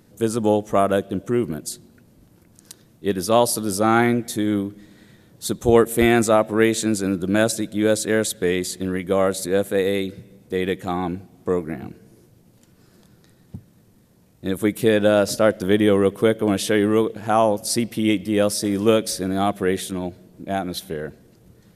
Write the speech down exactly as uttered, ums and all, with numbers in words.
visible product improvements. It is also designed to support F A N S operations in the domestic U S airspace in regards to F A A Datacom program. And if we could uh, start the video real quick, I want to show you real how C P D L C looks in the operational atmosphere.